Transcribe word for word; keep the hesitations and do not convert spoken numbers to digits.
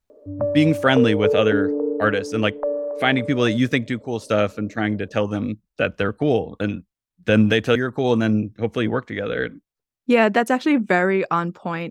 being friendly with other artists and like finding people that you think do cool stuff and trying to tell them that they're cool. And then they tell you you're cool and then hopefully you work together. Yeah, that's actually very on point.